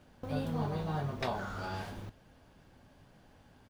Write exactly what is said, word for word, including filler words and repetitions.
แล้วทำไมไม่ไลน์มาบอกวะ